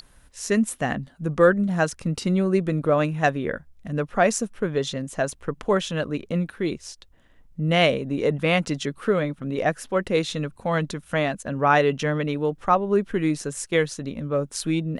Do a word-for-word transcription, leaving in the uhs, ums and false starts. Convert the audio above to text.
Since then, the burden has continually been growing heavier, and the price of provisions has proportionately increased. Nay, the advantage accruing from the exportation of corn to France and rye to Germany will probably produce a scarcity in both Sweden